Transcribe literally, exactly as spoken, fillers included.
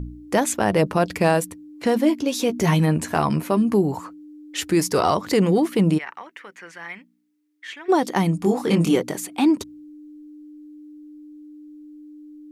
Das war der Podcast Verwirkliche deinen Traum vom Buch. Spürst du auch den Ruf in dir, Autor zu sein? Schlummert ein Buch in dir, das endlich